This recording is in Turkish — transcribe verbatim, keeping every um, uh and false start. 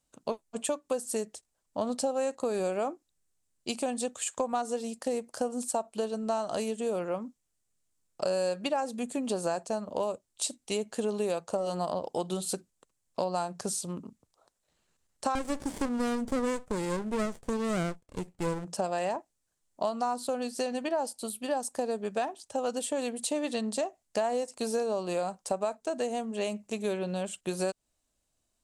O, o çok basit. Onu tavaya koyuyorum. İlk önce kuşkonmazları yıkayıp kalın saplarından ayırıyorum. Ee, biraz bükünce zaten o çıt diye kırılıyor, kalan o odunsu olan kısım. Taze kısımlarını tavaya koyuyorum. Biraz tereyağı ekliyorum tavaya. Ondan sonra üzerine biraz tuz, biraz karabiber. Tavada şöyle bir çevirince gayet güzel oluyor. Tabakta da hem renkli görünür, güzel